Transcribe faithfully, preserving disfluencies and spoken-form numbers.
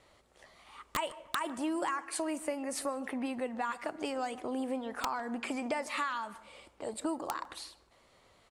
I, I do actually think this phone could be a good backup to like leave in your car because it does have those Google apps.